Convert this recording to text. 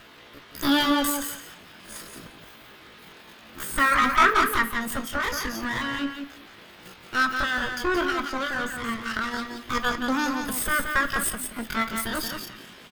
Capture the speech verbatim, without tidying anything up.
And so I found myself in a situation where, after two and a half years of having, of it being the sole focus of conversation,